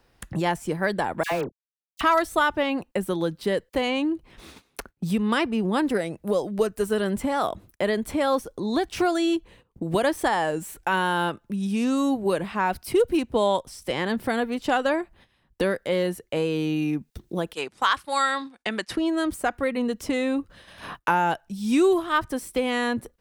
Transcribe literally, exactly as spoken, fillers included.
Yes, you heard that right. Power slapping is a legit thing. You might be wondering, well, what does it entail? It entails literally what it says. Um, you would have two people stand in front of each other. There is a like a platform in between them, separating the two. Uh, you have to stand